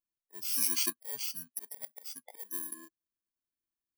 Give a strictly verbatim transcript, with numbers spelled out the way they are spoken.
Aussi, je sais pas si toi t'en as pensé quoi de,